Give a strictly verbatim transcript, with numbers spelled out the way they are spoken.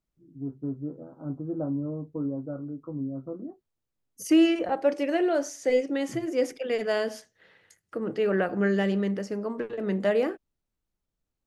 Después de, antes del año podías darle comida sólida. Sí, a partir de los seis meses, ya es que le das, como te digo, la, como la alimentación complementaria,